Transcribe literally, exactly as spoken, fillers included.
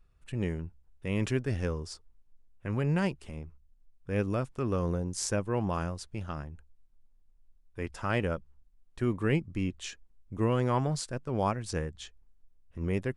afternoon they entered the hills, and when night came, they had left the lowlands several miles behind. They tied up to a great beech growing almost at the water's edge, and made their